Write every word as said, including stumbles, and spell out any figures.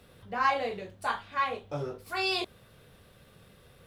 ได้เลยเดี๋ยวจัดให้ฟรี